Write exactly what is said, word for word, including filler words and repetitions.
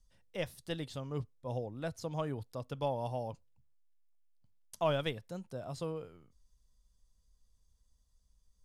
efter liksom uppehållet som har gjort att det bara har, ja jag vet inte, alltså